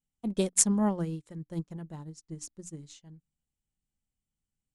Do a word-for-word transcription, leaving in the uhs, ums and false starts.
and get some relief in thinking about his disposition.